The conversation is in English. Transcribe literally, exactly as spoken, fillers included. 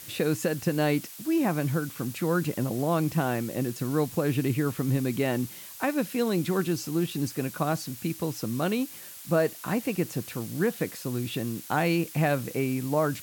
Show said tonight, we haven't heard from George in a long time, and it's a real pleasure to hear from him again. I have a feeling George's solution is going to cost some people some money, but I think it's a terrific solution. I have a large